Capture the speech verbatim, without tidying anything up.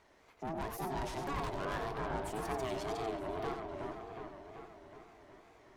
如果四月十八的话，去参加一下这个活动。